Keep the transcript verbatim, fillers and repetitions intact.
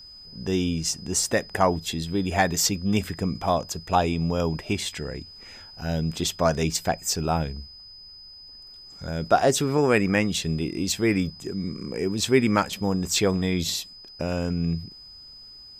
these the steppe cultures really had a significant part to play in world history, um, just by these facts alone. Uh, but as we've already mentioned, it, it's really um, it was really much more in the Xiongnu's um,